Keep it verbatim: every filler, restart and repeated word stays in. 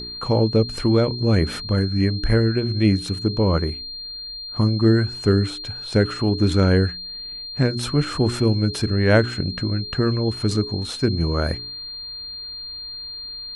called up throughout life by the imperative needs of the body, hunger, thirst, sexual desire, hence wish fulfillments in reaction to internal physical stimuli.